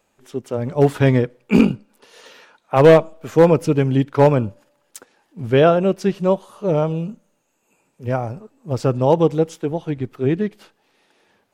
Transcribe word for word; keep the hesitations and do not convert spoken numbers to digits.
sozusagen aufhänge. Aber bevor wir zu dem Lied kommen, wer erinnert sich noch, ähm, ja, was hat Norbert letzte Woche gepredigt?